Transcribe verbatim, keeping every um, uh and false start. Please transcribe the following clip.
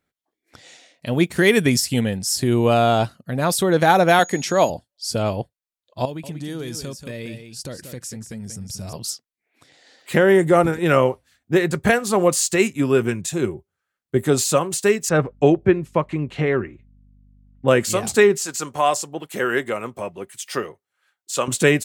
And we created these humans who uh, are now sort of out of our control. So all we can, all we do, can do is, is hope, hope they start, start fixing, fixing things, things themselves. Carry a gun, you know, it depends on what state you live in too, because some states have open fucking carry. Like some yeah. states, it's impossible to carry a gun in public. It's true. Some states